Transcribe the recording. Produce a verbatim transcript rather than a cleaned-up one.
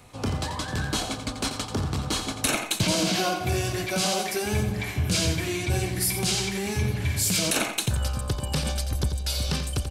Woke up in the garden, very late this morning.